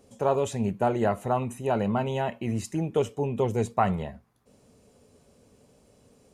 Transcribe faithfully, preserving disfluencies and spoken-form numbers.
mostrados en Italia, Francia, Alemania y distintos puntos de España.